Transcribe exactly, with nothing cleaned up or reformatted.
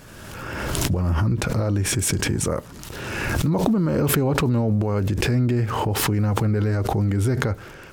Bwana Hunt alisisitiza. Na makumi maelfu ya watu wameombwa wajitenge, hofu inapoendelea kuongezeka